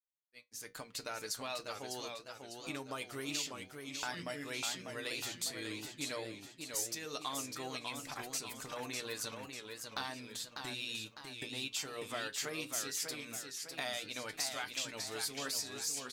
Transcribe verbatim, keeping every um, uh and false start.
things that come to that as well. The whole, the whole, you know, migration, migration and migration related to, you know, you know, still ongoing impacts of colonialism and the the nature of our trade system, uh, you know, extraction of resources,